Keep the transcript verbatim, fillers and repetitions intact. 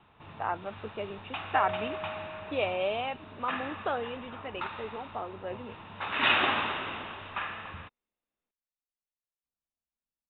Tava, porque a gente sabe que é uma montanha de diferença João Paulo, Vladimir.